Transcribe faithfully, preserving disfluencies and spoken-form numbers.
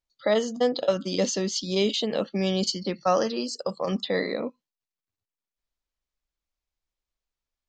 President of the Association of Municipalities of Ontario.